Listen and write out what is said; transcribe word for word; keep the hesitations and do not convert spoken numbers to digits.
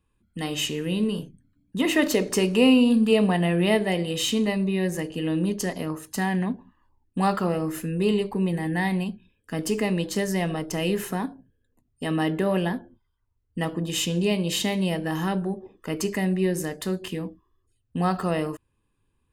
na ishirini. Joshua Cheptegei ndiye mwanariadha aliyeshinda mbio za kilomita elfu tano mwaka wa elfu mbili kumi na nane katika michezo ya mataifa ya madola na kujishindia nishani ya dhahabu katika mbio za Tokyo mwaka wa